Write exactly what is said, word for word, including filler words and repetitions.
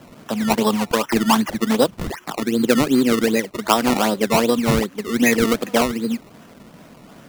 Tamil Nadu government തീരുമാനിച്ചിരിക്കുന്നത്. അതുകൊണ്ട് തന്നെ ഈ മേഖലയിലെ പ്രധാന ഗതാഗത ഈ മേഖലയിലെ പ്രധാന